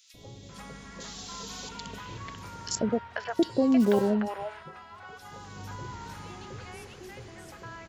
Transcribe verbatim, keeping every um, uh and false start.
Запустить тум-бурум.